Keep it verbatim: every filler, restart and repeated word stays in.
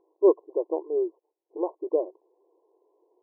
Look, he does not move. He must be dead.